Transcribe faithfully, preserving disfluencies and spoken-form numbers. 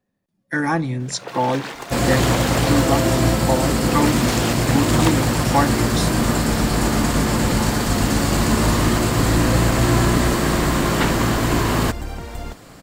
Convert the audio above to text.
Iranians call them "duba" or "kauri", both meaning "foreigners".